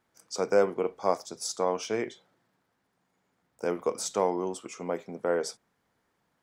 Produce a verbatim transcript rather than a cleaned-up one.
So there we've got a path to the style sheet. There we've got the style rules which we're making the various